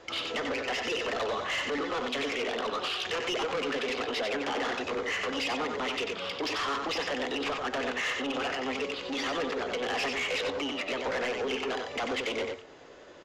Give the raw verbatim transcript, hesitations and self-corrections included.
yang bertasbih kepada Allah, berlomba mencari keridaan Allah. Tapi apa juga jenis manusia yang tak ada hati pun pergi saman masjid, usaha usahakan nak infak atau nak menyuarakan masjid, disaman pula dengan alasan S O P yang orang lain boleh pula double standard.